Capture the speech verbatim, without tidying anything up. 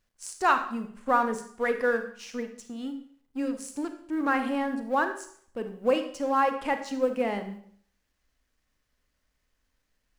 "Stop, you promise-breaker!" shrieked he. "You have slipped through my hands once, but wait till I catch you again."